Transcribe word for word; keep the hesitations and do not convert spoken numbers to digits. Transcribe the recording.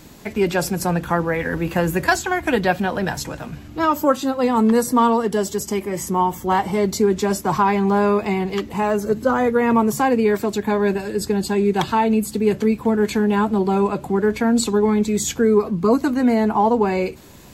the adjustments on the carburetor because the customer could have definitely messed with them. Now, fortunately on this model, it does just take a small flathead to adjust the high and low, and it has a diagram on the side of the air filter cover that is going to tell you the high needs to be a three quarter turn out and the low a quarter turn. So we're going to screw both of them in all the way.